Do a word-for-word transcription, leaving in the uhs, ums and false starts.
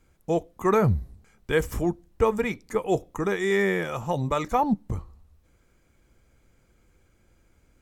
Åkle. Det er fort å vrikke åkle i håndballkamp.